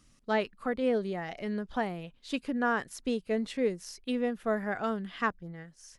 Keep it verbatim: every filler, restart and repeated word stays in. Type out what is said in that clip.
Like Cordelia in the play, she could not speak untruths even for her own happiness.